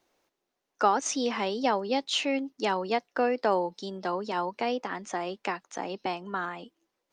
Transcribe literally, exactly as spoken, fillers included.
嗰次喺又一村又一居道見到有雞蛋仔格仔餅賣